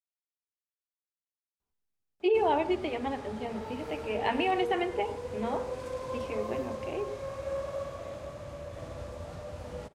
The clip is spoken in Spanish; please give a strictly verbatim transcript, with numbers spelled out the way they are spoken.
Sí, o a ver si te llama la atención. Fíjate que a mí honestamente, no. Dije, bueno, ok.